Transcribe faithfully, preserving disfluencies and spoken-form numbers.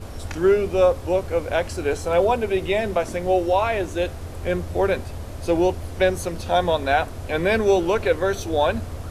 through the book of Exodus. And I wanted to begin by saying, well, why is it important? So we'll spend some time on that. And then we'll look at verse one.